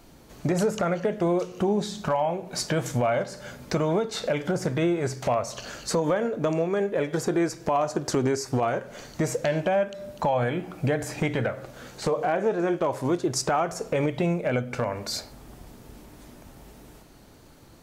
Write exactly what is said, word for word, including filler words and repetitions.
This is connected to two strong stiff wires through which electricity is passed. So when the moment electricity is passed through this wire, this entire coil gets heated up. So as a result of which it starts emitting electrons.